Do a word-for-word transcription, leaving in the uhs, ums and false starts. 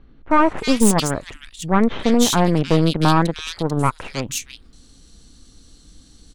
Price is moderate, one shilling only being demanded for the luxury.